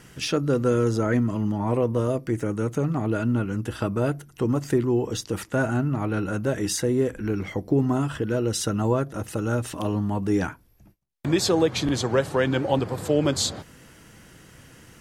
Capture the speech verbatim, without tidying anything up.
شدد زعيم المعارضة بيتر داتن على أن الانتخابات تمثل استفتاء على الأداء السيء للحكومة خلال السنوات الثلاث الماضية. This election is a referendum on the performance